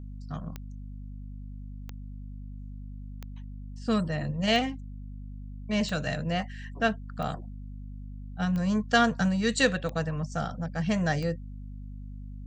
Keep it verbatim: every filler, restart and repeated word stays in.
あ、そうだよね。名所だよね。なんか、あの、インターン、あの、YouTube とかでもさ、なんか変な